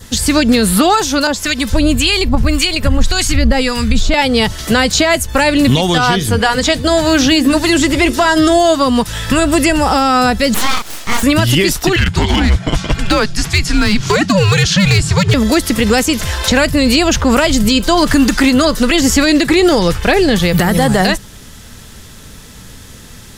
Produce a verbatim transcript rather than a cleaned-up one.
Сегодня ЗОЖ, у нас сегодня понедельник, по понедельникам мы что себе даем? Обещание начать правильно новую питаться, жизнь. Да, начать новую жизнь. Мы будем жить теперь по-новому. Мы будем э, опять заниматься физкультурой. Да, действительно, и поэтому мы решили сегодня в гости пригласить очаровательную девушку, врач, диетолог, эндокринолог. Но прежде всего эндокринолог, правильно же я понимаю? Да, да, да.